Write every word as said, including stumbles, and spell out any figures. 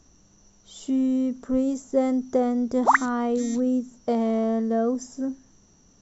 She presented him with a rose.